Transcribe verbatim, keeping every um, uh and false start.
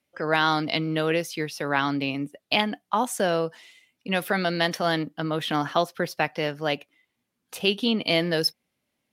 around and notice your surroundings. And also, you know, from a mental and emotional health perspective, like taking in those